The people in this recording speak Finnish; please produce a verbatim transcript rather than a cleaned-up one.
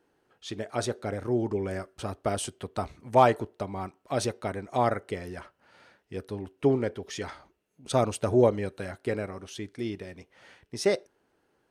sinne asiakkaiden ruudulle ja sä oot päässyt tota, vaikuttamaan asiakkaiden arkeen ja, ja tullut tunnetuksi ja saanut sitä huomiota ja generoidut siitä liidejä, niin, niin se